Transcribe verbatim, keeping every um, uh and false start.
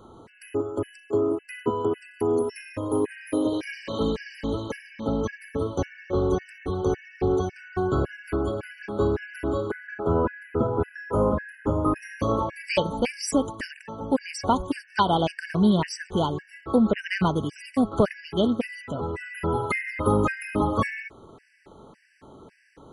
Tercer sector, un espacio para la economía social, un programa dirigido por Miguel Benito.